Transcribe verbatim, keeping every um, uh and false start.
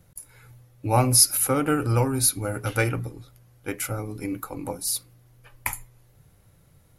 Once further lorries were available, they traveled in convoys.